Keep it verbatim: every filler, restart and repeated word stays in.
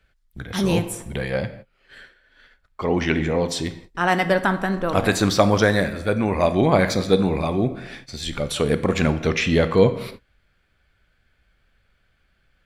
Kde a jsou? Nic. Kde je? Kroužili žraloci. Ale nebyl tam ten dom. A teď jsem samozřejmě zvednul hlavu a jak jsem zvednul hlavu, jsem si říkal, co je, proč neútočí jako.